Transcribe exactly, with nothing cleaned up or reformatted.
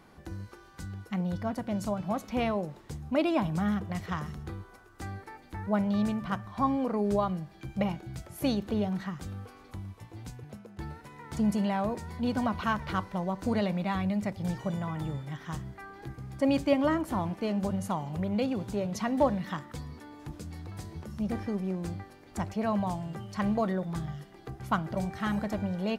อันนี้ก็จะเป็นโซนโฮสเทลไม่ได้ใหญ่มากนะคะวันนี้มินพักห้องรวมแบบสี่เตียงค่ะจริงๆแล้วนี่ต้องมาพากทับเพราะว่าพูดอะไรไม่ได้เนื่องจากยังมีคนนอนอยู่นะคะจะมีเตียงล่างสองเตียงบนสองมินได้อยู่เตียงชั้นบนค่ะนี่ก็คือวิวจากที่เรามองชั้นบนลงมาฝั่งตรงข้ามก็จะมีเล